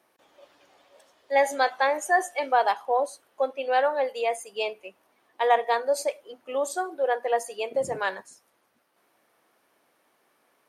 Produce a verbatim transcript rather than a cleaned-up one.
Las matanzas en Badajoz continuaron al día siguiente, alargándose incluso durante las siguientes semanas.